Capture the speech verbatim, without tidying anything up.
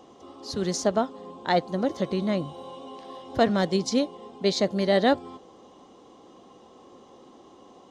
सूरह सबा आयत number thirty nine. फरमा दीजिए, बेशक मेरा रब